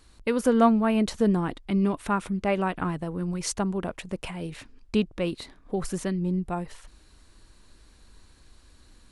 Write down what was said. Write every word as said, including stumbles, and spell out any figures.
It was a long way into the night, and not far from daylight either, when we stumbled up to the cave. Dead beat, horses and men both.